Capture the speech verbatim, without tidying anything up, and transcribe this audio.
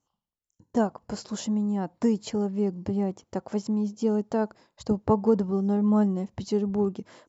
Так, послушай меня, ты человек, блядь, так возьми и сделай так, чтобы погода была нормальная в Петербурге,